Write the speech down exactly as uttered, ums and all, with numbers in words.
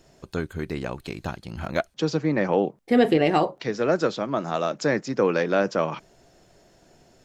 對佢哋有幾大影響嘅。Josephine 你好，Timothy 你好，其實咧就想問下啦，即係知道你咧就